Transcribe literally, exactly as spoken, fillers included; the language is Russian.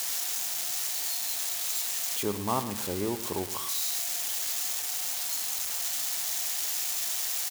тюрьма михаил круг